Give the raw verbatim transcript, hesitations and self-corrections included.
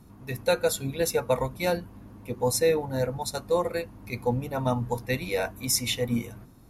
Destaca su iglesia parroquial, que posee una hermosa torre que combina mampostería y sillería.